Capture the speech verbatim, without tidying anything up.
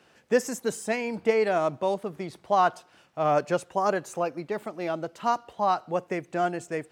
This is the same data on both of these plots, uh, just plotted slightly differently. On the top plot, what they've done is they've